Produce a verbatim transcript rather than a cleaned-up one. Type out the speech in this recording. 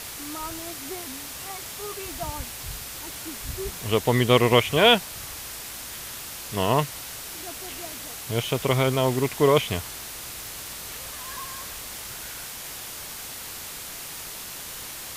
Mamy pomidor. Że pomidor rośnie? No. Jeszcze trochę na ogródku rośnie.